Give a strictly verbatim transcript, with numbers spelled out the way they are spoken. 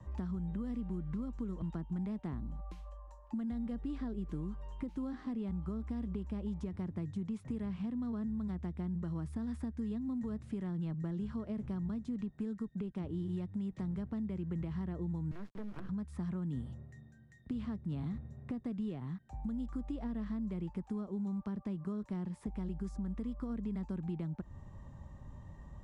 tahun dua ribu dua puluh empat mendatang. Menanggapi hal itu, Ketua Harian Golkar D K I Jakarta Yudhistira Hermawan mengatakan bahwa salah satu yang membuat viralnya baliho R K maju di Pilgub D K I yakni tanggapan dari Bendahara Umum Nasdem Ahmad Sahroni. Pihaknya, kata dia, mengikuti arahan dari Ketua Umum Partai Golkar sekaligus Menteri Koordinator Bidang